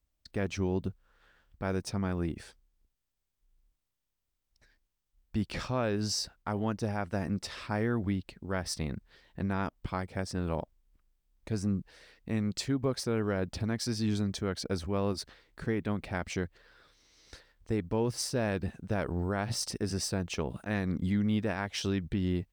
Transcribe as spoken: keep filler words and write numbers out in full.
scheduled by the time I leave, because I want to have that entire week resting and not podcasting at all. Because in, in two books that I read, ten X is using two X as well as Create, Don't Capture, they both said that rest is essential and you need to actually be